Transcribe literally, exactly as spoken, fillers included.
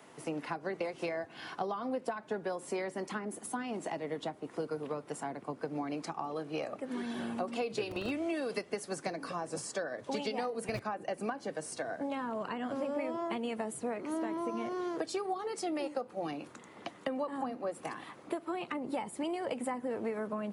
Cover. They're here along with Doctor Bill Sears and Times Science editor Jeffrey Kluger, who wrote this article. Good morning to all of you. Good morning. Okay, Jamie, you knew that this was going to cause a stir. Did we, you know yeah. it was going to cause as much of a stir? No, I don't think we, any of us were expecting it. But you wanted to make a point. And what um, point was that? The point, um, yes, we knew exactly what we were going